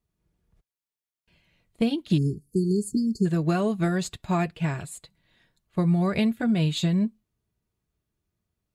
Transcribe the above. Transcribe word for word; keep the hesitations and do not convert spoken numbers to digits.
Thank you for listening to the Well-Versed podcast. For more information,